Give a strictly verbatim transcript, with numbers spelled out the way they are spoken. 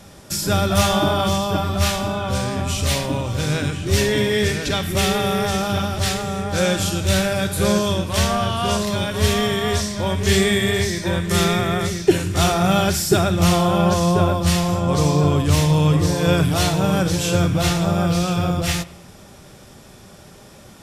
سلام شاه بی کفن، عشق تو آخرین امید من. السلام رویای هر شب